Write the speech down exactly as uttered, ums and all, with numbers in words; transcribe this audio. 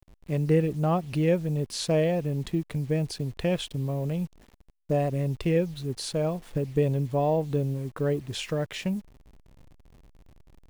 And did it not give in its sad and too convincing testimony that Antibes itself had been involved in the great destruction?